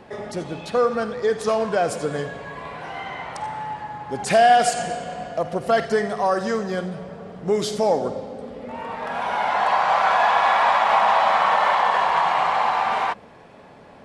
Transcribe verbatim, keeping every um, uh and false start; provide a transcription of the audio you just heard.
To determine its own destiny, the task of perfecting our union moves forward.